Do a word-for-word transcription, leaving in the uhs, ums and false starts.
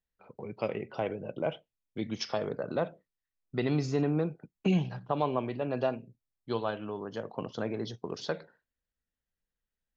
Oy kay- kaybederler ve güç kaybederler. Benim izlenimim tam anlamıyla neden yol ayrılığı olacağı konusuna gelecek olursak.